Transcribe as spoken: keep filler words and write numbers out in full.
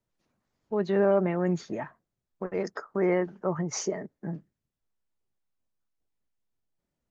我觉得没问题啊，我也我也都很闲，嗯。